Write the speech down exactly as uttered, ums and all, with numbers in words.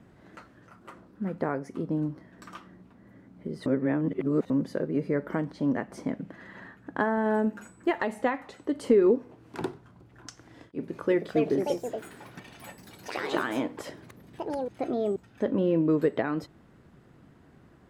My dog's eating his round room, so if you hear crunching, that's him. Um, yeah, I stacked the two. The clear cube, clear cube is, is giant. giant. Let me, let me let me move it down.